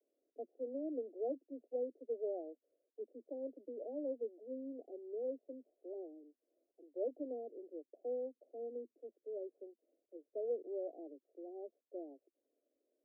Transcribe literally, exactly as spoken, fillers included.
But Sir Norman groped his way to the wall, which he found to be all over green and noisome slime, and broken out into a cold, clammy perspiration as though it were at its last gasp.